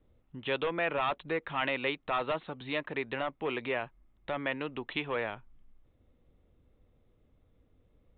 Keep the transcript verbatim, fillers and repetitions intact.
ਜਦੋਂ ਮੈਂ ਰਾਤ ਦੇ ਖਾਣੇ ਲਈ ਤਾਜ਼ਾ ਸਬਜ਼ੀਆਂ ਖਰੀਦਣਾ ਭੁੱਲ ਗਿਆ ਤਾਂ ਮੈਨੂੰ ਦੁਖੀ ਹੋਇਆ।